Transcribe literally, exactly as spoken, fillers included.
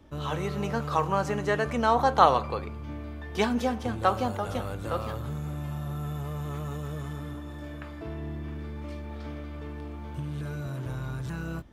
හරියට නිකන් කරුණාසේන ජයලත්ගේ නව කතාවක් වගේ. කියන් කියන් කියන් තව කියන් තව කියන් තව කියන්.